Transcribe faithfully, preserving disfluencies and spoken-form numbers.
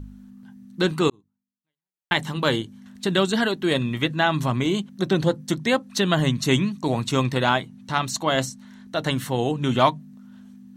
Đơn cử, hai tháng bảy, trận đấu giữa hai đội tuyển Việt Nam và Mỹ được tường thuật trực tiếp trên màn hình chính của quảng trường thời đại Times Square tại thành phố New York.